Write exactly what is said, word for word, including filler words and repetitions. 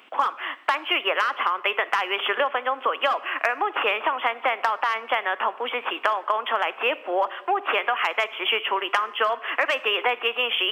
况，班距也拉长，得等大约十六分钟左右。而目前象山站到大安站呢，同步是启动公车来接驳，目前都还在持续处理当中。而北捷也在接近十一